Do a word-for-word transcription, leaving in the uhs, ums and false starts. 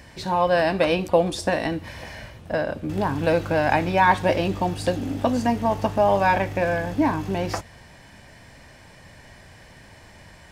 Ze hadden en bijeenkomsten en uh, ja, leuke eindejaarsbijeenkomsten. Dat is denk ik wel toch wel waar ik uh, ja, het meest